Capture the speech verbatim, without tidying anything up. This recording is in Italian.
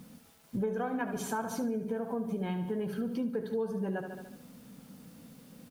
Vedrò inabissarsi un intero continente nei flutti impetuosi della